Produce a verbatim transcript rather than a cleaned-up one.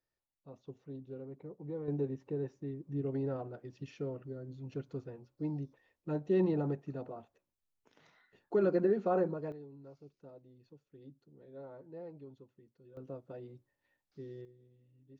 a soffriggere, perché ovviamente rischieresti di rovinarla, che si sciolga in un certo senso. Quindi la tieni e la metti da parte. Quello che devi fare è magari una sorta di soffritto, neanche un soffritto, in realtà fai eh,